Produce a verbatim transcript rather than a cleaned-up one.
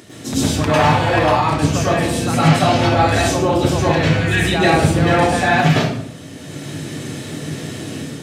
When I'm older, I've been trucking since I tell me about that roller trucking. Easy down the narrow path.